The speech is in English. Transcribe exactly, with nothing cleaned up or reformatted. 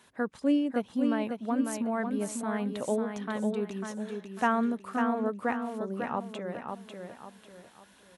Her plea that he might once more be assigned to old-time duties found the colonel regretfully obdurate.